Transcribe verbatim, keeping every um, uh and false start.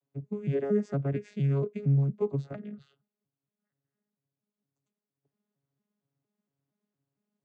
hubiera desaparecido en muy pocos años.